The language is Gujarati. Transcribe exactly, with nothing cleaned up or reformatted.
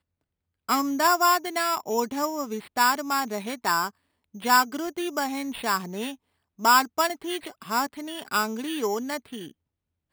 અમદાવાદના ઓઢવ વિસ્તારમાં રહેતા જાગૃતિબહેન શાહને બાળપણથી જ હાથની આંગળીઓ નથી.